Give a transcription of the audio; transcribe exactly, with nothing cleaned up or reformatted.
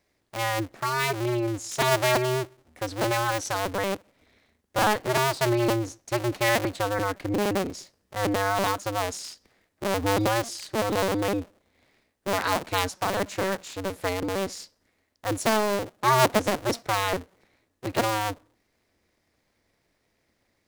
And pride means celebrating, because we know how to celebrate. But it also means taking care of each other in our communities. And there are lots of us who are homeless, who are lonely, who are outcast by their church and their families. And so our hope is that this Pride, we can all